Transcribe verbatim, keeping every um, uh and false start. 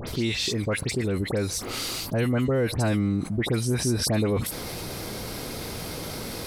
piece in particular, because I remember a time, because this is kind of a